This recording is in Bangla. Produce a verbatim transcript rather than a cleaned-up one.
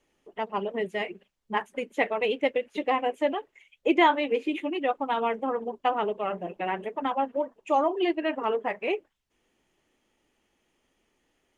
ওটা ভালো হয়ে যায়, নাচতে ইচ্ছা করে, এই টাইপের কিছু গান আছে না? এটা আমি বেশি শুনি যখন আমার ধরো মুডটা ভালো করার দরকার। আর যখন আমার মুড চরম লেভেলের ভালো থাকে